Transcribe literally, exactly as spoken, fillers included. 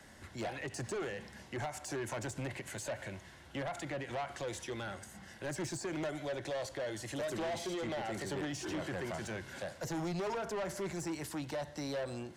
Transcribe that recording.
Yeah. And to do it, you have to, if I just nick it for a second, you have to get it that close to your mouth. And as we shall see in a moment where the glass goes, if you like glass in your mouth, it's a really stupid thing to do. So we know we have the right frequency if we get the um,